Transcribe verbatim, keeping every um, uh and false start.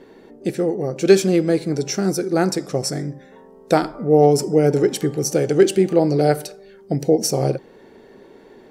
If you're well, traditionally making the transatlantic crossing, that was where the rich people would stay. The rich people on the left, on port side,